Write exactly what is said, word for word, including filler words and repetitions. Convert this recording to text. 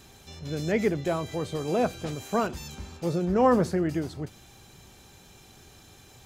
the negative downforce or lift in the front was enormously reduced.